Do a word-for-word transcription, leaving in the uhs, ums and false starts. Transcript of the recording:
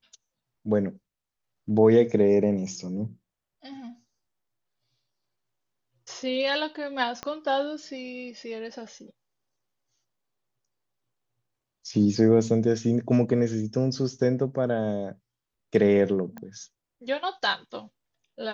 Bueno, voy a creer en esto, ¿no? Ujú. Sí, a lo que me has contado, sí, sí eres así. Sí, soy bastante así, como que necesito un sustento para creerlo, pues. Yo no tanto, la